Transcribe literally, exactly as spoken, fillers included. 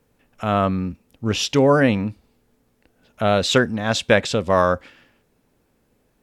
um, restoring uh, certain aspects of our